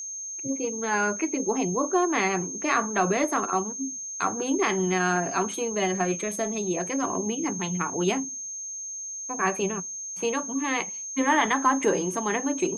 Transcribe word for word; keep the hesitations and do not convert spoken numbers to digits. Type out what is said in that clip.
Cái phim ờ, cái phim của Hàn Quốc á, mà cái ông đầu bếp xong ông ông biến thành ờ, ông xuyên về thời Joseon hay gì ở cái xong ông biến thành hoàng hậu vậy á. Có phải phim đó không? Phim đó cũng hay, phim đó là nó có truyện xong rồi nó mới chuyển